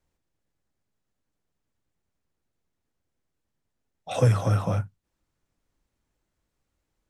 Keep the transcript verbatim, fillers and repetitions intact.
はいはいはい。